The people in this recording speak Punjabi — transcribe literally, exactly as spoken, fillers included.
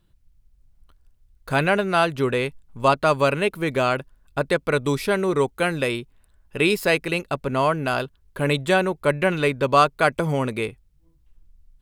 ਖਣਨ ਨਾਲ ਜੁੜੇ ਵਾਤਾਵਰਨਿਕ ਵਿਗਾੜ ਅਤੇ ਪ੍ਰਦੂਸ਼ਣ ਨੂੰ ਰੋਕਣ ਲਈ ਰੀਸਾਈਕਲਿੰਗ ਅਪਣਾਉਣ ਨਾਲ ਖਣਿਜਾਂ ਨੂੰ ਕੱਢਣ ਲਈ ਦਬਾਅ ਘੱਟ ਹੋਣਗੇ।